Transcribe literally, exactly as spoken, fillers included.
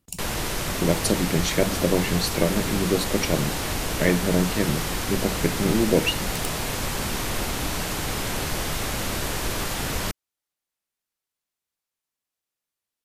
Kulawcowi ten świat zdawał się stromy i niedoskoczony, a jednorękiemu niepochwytny i uboczny.